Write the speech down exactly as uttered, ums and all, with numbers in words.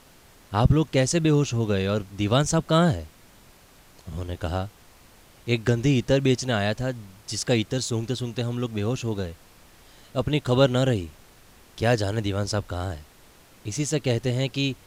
आप लोग कैसे बेहोश हो गए और दीवान साहब कहाँ है? उन्होंने कहा, एक गंदी इतर बेचने आया था जिसका इतर सूंघते सूंघते हम लोग बेहोश हो गए। अपनी खबर न रही। क्या जाने दीवान साहब कहाँ है। इसी से कहते हैं कि